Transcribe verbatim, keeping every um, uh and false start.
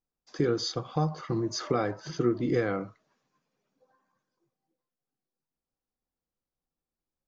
Still so hot from its flight through the air.